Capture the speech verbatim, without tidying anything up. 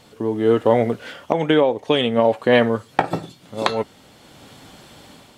real good. So I'm gonna I'm gonna do all the cleaning off camera. I don't want